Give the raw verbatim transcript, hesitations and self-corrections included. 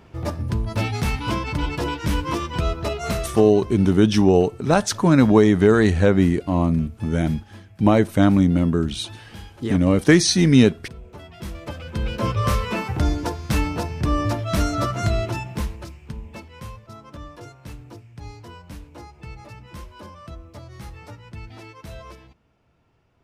Full individual, that's going to weigh very heavy on them. My family members, yep. you know, if they see me at